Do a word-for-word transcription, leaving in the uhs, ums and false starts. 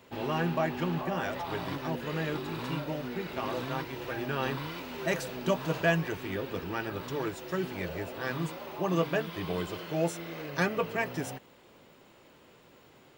The line by John Guyot with the Alfa Romeo T T Grand Prix car of nineteen twenty-nine. Ex-Doctor Bangerfield that ran in the Tourist Trophy in his hands, one of the Bentley boys of course, and the practice